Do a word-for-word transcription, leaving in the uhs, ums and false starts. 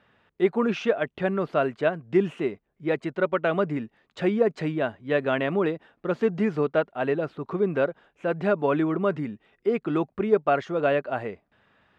एकोणीसशे अठ्ठ्याण्णव सालच्या दिल से या चित्रपटामधील छैया छैया या गाण्यामुळे प्रसिद्धी झोतात आलेला सुखविंदर सध्या बॉलिवूडमधील एक लोकप्रिय पार्श्वगायक आहे.